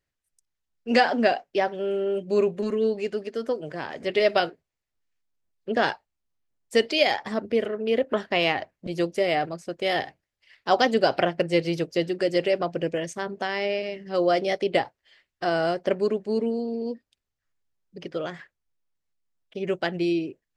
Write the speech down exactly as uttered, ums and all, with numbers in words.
Enggak, enggak. Yang buru-buru gitu-gitu tuh enggak. Jadi emang enggak. Jadi ya hampir mirip lah kayak di Jogja ya. Maksudnya aku kan juga pernah kerja di Jogja juga. Jadi emang benar-benar santai. Hawanya tidak eh, terburu-buru. Begitulah kehidupan di